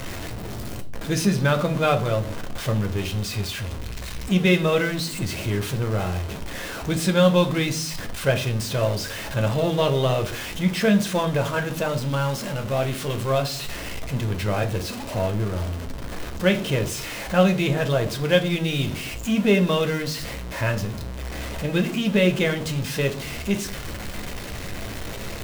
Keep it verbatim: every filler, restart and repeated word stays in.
This is Malcolm Gladwell from Revisionist History. eBay Motors is here for the ride. With some elbow grease, fresh installs, and a whole lot of love, you transformed one hundred thousand miles and a body full of rust into a drive that's all your own. Brake kits, L E D headlights, whatever you need, eBay Motors has it. And with eBay Guaranteed Fit, it's